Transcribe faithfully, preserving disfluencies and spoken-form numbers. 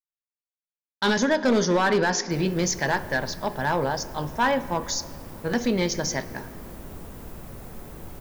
A mesura que l'usuari va escrivint més caràcters o paraules, el Firefox redefineix la cerca.